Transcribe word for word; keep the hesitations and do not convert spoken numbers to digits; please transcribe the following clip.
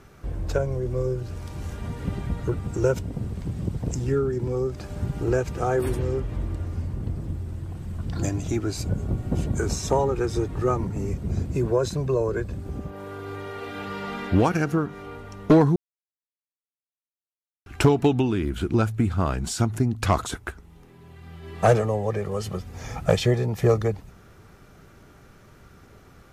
Tongue removed, left ear removed, left eye removed. And he was as solid as a drum. He, he wasn't bloated. Whatever or who, Topol believes it left behind something toxic. I don't know what it was, but I sure didn't feel good.